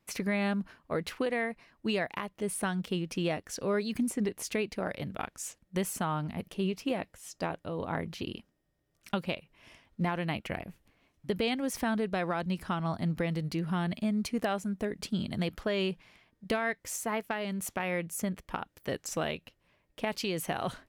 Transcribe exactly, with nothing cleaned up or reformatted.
Instagram or Twitter. We are at This Song K U T X, or you can send it straight to our inbox, this song at K U T X dot org. Okay, now to Night Drive. The band was founded by Rodney Connell and Brandon Duhan in two thousand thirteen, and they play dark, sci-fi inspired synth pop that's like catchy as hell.